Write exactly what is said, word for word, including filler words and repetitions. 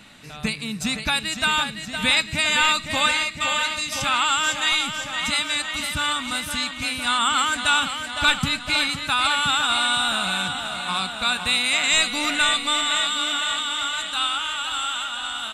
ते इंज करदा वेखया कोई बादशाह नहीं जिवें तुसा मसीकियां दा कट कीता आका दे गुलामां